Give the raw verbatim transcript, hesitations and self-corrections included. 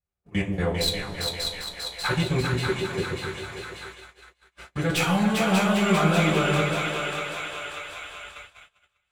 우리는 배우겠어요. 사기 중 사기 사기 사기 우리가 정말 하나님을 만나기 전에